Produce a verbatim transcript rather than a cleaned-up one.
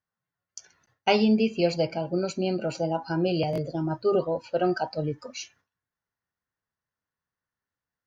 Hay indicios de que algunos miembros de la familia del dramaturgo fueron católicos.